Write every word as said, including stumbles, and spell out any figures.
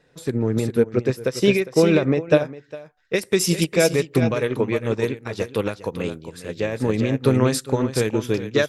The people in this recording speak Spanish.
El movimiento de protesta sigue con la meta específica de tumbar el gobierno del Ayatollah Khomeini. O sea, ya el movimiento no es contra el uso del jab,